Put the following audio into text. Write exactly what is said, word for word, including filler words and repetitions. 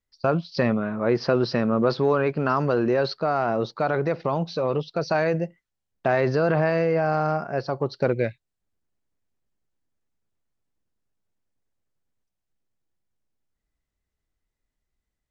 सब सेम है भाई, सब सेम है, बस वो एक नाम बदल दिया उसका। उसका रख दिया फ्रोंक्स, और उसका शायद टाइजर है या ऐसा कुछ करके।